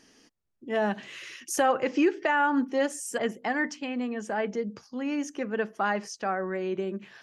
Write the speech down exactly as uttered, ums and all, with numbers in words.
Yeah. So if you found this as entertaining as I did, please give it a five-star rating.